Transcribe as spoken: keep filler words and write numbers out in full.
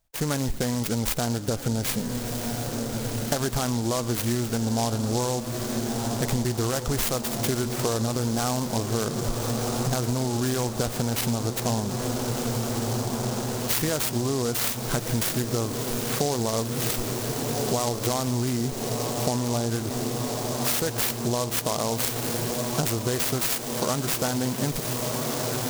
Too many things in the standard definition. Every time love is used in the modern world, it can be directly substituted for another noun or verb. It has no real definition of its own. C S Lewis had conceived of four loves, while John Lee formulated six love styles as a basis for understanding intimacy.